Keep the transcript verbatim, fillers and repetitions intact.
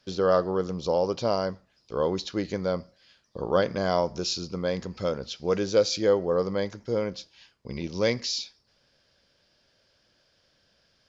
their algorithms all the time. They're always tweaking them. But right now, this is the main components. What is S E O? What are the main components? We need links.